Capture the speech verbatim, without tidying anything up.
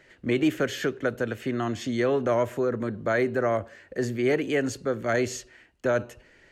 met die versoek dat hulle finansiëel daarvoor moet bydra, is weer eens bewys dat